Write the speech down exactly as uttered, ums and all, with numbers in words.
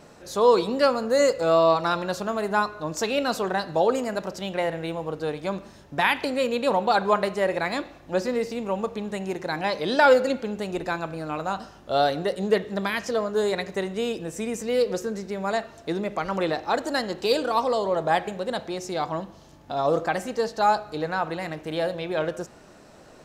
So இங்கே வந்து நான் முன்ன சொன்ன மாதிரி தான் ஒன்ஸ் அகெயின் நான் சொல்கிறேன், பவுலிங் எந்த பிரச்சனையும் கிடையாது ரெண்டு டீமை பொறுத்த வரைக்கும். பேட்டிங்கை இந்திய டீம் ரொம்ப அட்வான்டேஜாக இருக்கிறாங்க, வெஸ்ட் இண்டீஸ் டீம் ரொம்ப பின்தங்கி இருக்கிறாங்க, எல்லா விதத்துலையும் பின்தங்கி இருக்காங்க. அப்படிங்கிறதுனால தான் இந்த இந்த இந்த மேட்ச்சில் வந்து எனக்கு தெரிஞ்சு இந்த சீரீஸ்லேயே வெஸ்ட் இண்டீஸ் டீமால் எதுவுமே பண்ண முடியல. அடுத்து நான் இங்கே கே எல் ராகுல் அவரோட பேட்டிங் பற்றி நான் பேசி ஆகணும். அவர் கடைசி டெஸ்ட்டா இல்லைனா அப்படிலாம் எனக்கு தெரியாது, மேபி அடுத்து